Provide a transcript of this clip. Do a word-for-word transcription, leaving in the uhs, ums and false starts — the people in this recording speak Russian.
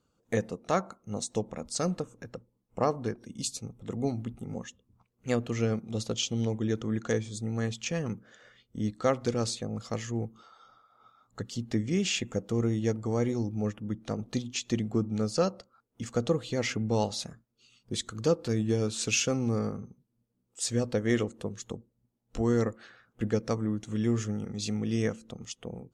Это так, на сто процентов, это правда, это истина, по-другому быть не может. Я вот уже достаточно много лет увлекаюсь и занимаюсь чаем, и каждый раз я нахожу какие-то вещи, которые я говорил, может быть, там три-четыре года назад, и в которых я ошибался. То есть когда-то я совершенно свято верил в том, что пуэр приготавливают вылеживанием в земле, в том, что